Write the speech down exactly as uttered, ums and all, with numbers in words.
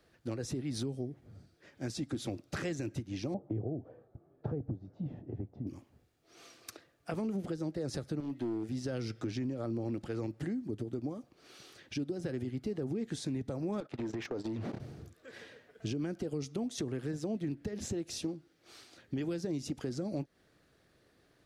dans la série Zorro, ainsi que son très intelligent héros, très positif, effectivement. Avant de vous présenter un certain nombre de visages que généralement on ne présente plus autour de moi, je dois à la vérité d'avouer que ce n'est pas moi qui les ai choisis. Je m'interroge donc sur les raisons d'une telle sélection. Mes voisins ici présents ont